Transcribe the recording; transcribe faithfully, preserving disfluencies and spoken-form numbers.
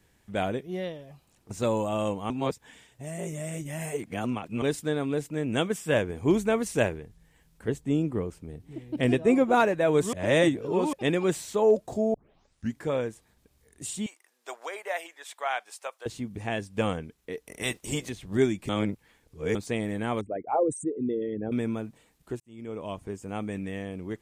about it. Yeah. So um, I'm almost, hey, hey, hey. I'm, I'm listening, I'm listening. Number seven. Who's number seven? Christine Grossman. Yeah. And the thing about it that was, hey, it was, and it was so cool because she, the way that he described the stuff that she has done, it, it, he just really, you know what I'm saying? And I was like, I was sitting there and I'm in my, Christine, you know the office, and I'm in there, and we're